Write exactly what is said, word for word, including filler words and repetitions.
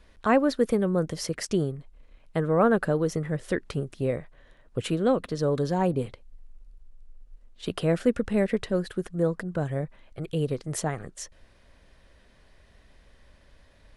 I was within a month of sixteen, and Veronica was in her thirteenth year, but she looked as old as I did. She carefully prepared her toast with milk and butter and ate it in silence.